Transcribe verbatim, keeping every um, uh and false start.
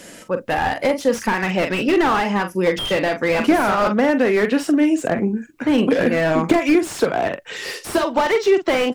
with that. It just kind of hit me. You know I have weird shit every episode. Yeah, Amanda, you're just amazing. Thank you. Get used to it. So what did you think